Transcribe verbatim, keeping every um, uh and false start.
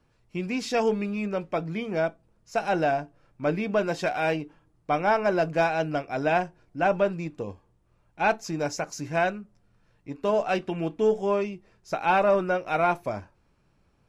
Hindi siya humingi ng paglingap sa ala maliban na siya ay pangangalagaan ng ala laban dito. At sinasaksihan, ito ay tumutukoy sa araw ng Arafah.